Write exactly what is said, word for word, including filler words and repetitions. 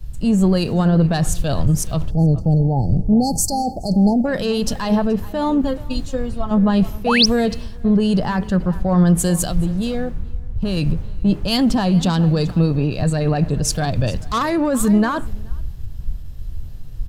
Easily one of the best films of twenty twenty-one. Next up, at number eight, I have a film that features one of my favorite lead actor performances of the year, Pig, the anti-John Wick movie, as I like to describe it. I was not